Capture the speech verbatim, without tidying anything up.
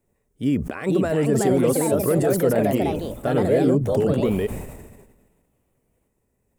ఈ bank manager చెవిలో సత్రం చేసుకోవడానికి తన వేలు దోపుకుంది.